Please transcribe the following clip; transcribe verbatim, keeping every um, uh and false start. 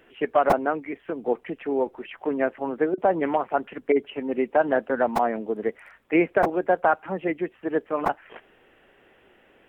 시바라 남기스 고치 주어 구십구 년 손으로다 니마 삼칠 배치늘이다 나더라 마용고들이 데이터가 다 탕세 주스를 쏘나